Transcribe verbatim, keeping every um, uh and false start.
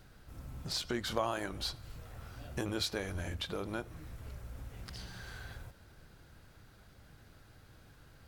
It speaks volumes in this day and age, doesn't it?